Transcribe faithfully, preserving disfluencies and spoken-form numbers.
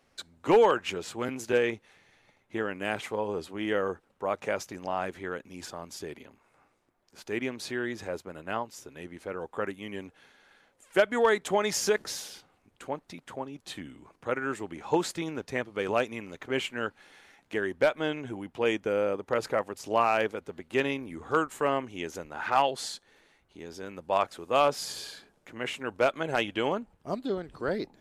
Gorgeous Wednesday here in Nashville as we are broadcasting live here at Nissan Stadium. The Stadium Series has been announced. The Navy Federal Credit Union, February twenty-sixth, twenty twenty-two. Predators will be hosting the Tampa Bay Lightning, and the commissioner, Gary Bettman, who we played the, the press conference live at the beginning, you heard from. He is in the house. He is in the box with us. Commissioner Bettman, how you doing? I'm doing great.